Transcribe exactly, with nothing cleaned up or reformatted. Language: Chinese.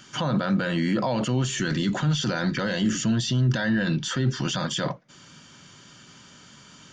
创的版本于澳洲雪梨昆士兰表演艺术中心担任崔普上校。